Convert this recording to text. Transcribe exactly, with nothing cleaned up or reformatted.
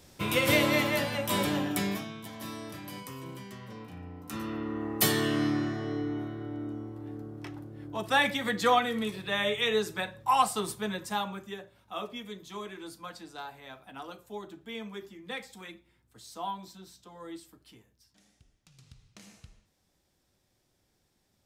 Yeah. Well, thank you for joining me today. It has been awesome spending time with you. I hope you've enjoyed it as much as I have, and I look forward to being with you next week for Songs and Stories for Kids.